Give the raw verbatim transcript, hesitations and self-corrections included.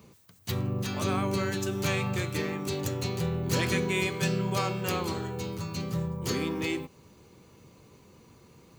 One hour to make a game. Make a game in one hour. We need